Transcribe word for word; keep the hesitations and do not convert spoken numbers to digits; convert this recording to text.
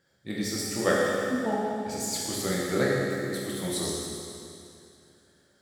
Или с човек. Да. С изкуствен интелект, изкуствено създано.